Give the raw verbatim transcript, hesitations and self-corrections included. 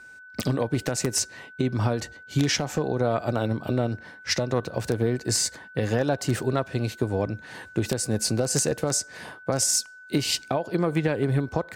Und ob ich das jetzt eben halt hier schaffe oder an einem anderen Standort auf der Welt, ist relativ unabhängig geworden durch das Netz. Und das ist etwas, was ich auch immer wieder eben im Podcast